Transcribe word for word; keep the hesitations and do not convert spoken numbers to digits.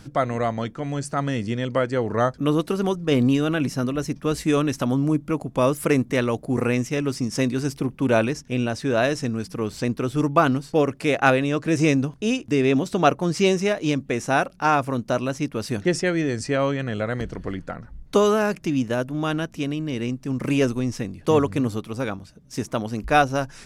El panorama hoy, ¿cómo está Medellín y el Valle de Aburrá? Nosotros hemos venido analizando la situación, estamos muy preocupados frente a la ocurrencia de los incendios estructurales en las ciudades, en nuestros centros urbanos, porque ha venido creciendo y debemos tomar conciencia y empezar a afrontar la situación. ¿Qué se ha evidenciado hoy en el área metropolitana? Toda actividad humana tiene inherente un riesgo de incendio, todo uh-huh. lo que nosotros hagamos, si estamos en casa,